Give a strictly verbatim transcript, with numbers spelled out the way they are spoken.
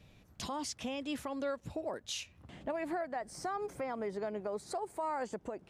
toss candy from their porch. Now we've heard that some families are going to go so far as to put